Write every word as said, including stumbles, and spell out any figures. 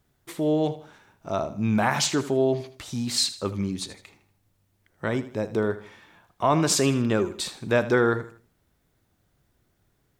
full, uh, masterful piece of music, right? That they're on the same note, that they're